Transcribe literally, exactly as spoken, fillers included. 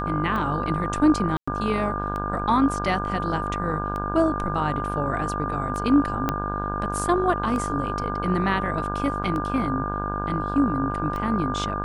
and now, in her twenty-ninth year, her aunt's death had left her well provided for as regards income, but somewhat isolated in the matter of kith and kin and human companionship.